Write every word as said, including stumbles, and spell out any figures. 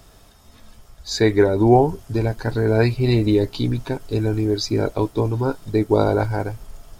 Se graduó de la carrera de Ingeniería Química en la Universidad Autónoma de Guadalajara.